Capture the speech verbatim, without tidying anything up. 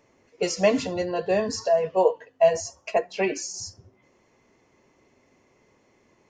is mentioned in the Domesday Book as Catrice.